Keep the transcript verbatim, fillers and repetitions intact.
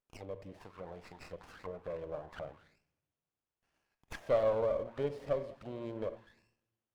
in abusive relationships for a very long time. So uh, this has been